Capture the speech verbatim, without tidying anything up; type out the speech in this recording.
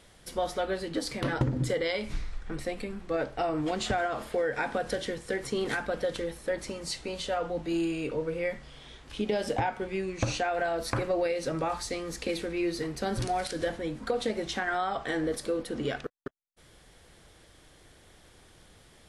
Baseball Sluggers, it just came out today, I'm thinking. But um, one shout out for iPod Toucher thirteen. iPod Toucher thirteen screenshot will be over here. He does app reviews, shout outs, giveaways, unboxings, case reviews, and tons more. So definitely go check the channel out, and let's go to the app.